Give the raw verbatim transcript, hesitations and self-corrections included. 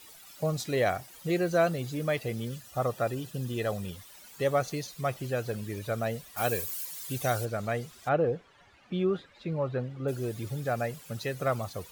भन्सलेआ नैरोजा नैजि मायथाइनि भारतारि हिन्दी रावनि देबाशिष माखीजाजों लिरजानाय आरो दिथा होजानाय आरो पियुष सिंहजों लोगो दिहुनजानाय मोनसे ड्रामा सावथुन।